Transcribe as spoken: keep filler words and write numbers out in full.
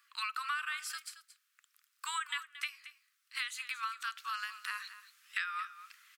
Ulkomaanreissut. Kuunnatti. Helsinki-Vantaat vaan lentää. Joo.